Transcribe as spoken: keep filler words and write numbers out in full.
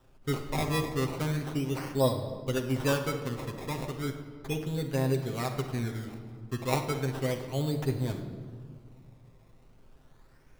His progress to ascendancy was slow, but it resulted from successfully taking advantage of opportunities which offered themselves only to him.